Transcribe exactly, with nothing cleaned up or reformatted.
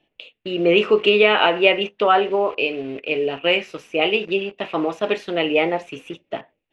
y me dijo que ella había visto algo en, en las redes sociales y es esta famosa personalidad narcisista.